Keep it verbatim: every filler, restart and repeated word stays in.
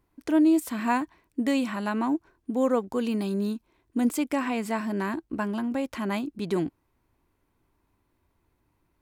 समुद्रनि साहा दै हालामाव बरफ गलिनायनि मोनसे गाहाय जाहोना बांलांबाय थानाय बिदुं।